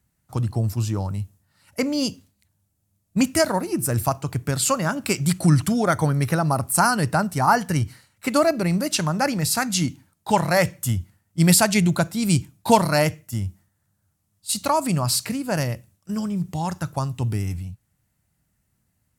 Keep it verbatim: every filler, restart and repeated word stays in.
di confusioni. E mi, mi terrorizza il fatto che persone anche di cultura come Michela Marzano e tanti altri, che dovrebbero invece mandare i messaggi corretti, i messaggi educativi corretti, si trovino a scrivere non importa quanto bevi.